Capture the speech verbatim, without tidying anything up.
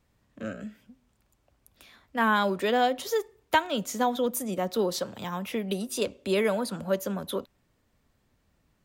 嗯，那我觉得就是当你知道说自己在做什么，然后去理解别人为什么会这么做，